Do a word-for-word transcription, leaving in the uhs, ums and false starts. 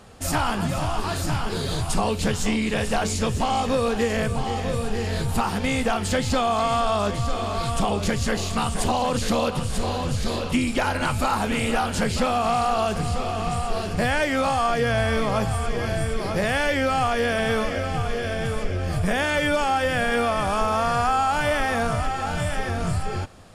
تا کشیر دست و پا بودیم فهمیدم چه شد، تا که چشمم تار شد دیگر نفهمیدم چه شد. ای وای ای وای ای وای ای وای ای وای